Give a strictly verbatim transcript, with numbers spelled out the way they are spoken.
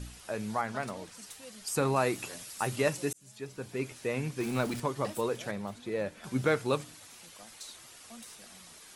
and Ryan Reynolds. So like, I guess this is just a big thing that, you know, like we talked about Bullet Train last year. We both loved